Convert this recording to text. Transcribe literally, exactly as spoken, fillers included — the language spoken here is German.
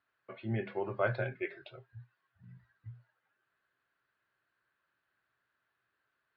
Therapiemethode weiterentwickelte.